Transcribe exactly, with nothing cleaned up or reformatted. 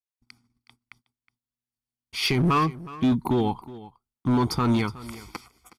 Chemin du Gour, Montagnat.